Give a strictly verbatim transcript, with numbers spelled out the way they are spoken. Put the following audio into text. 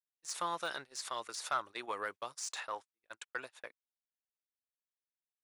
His father and his father's family were robust, healthy, and prolific.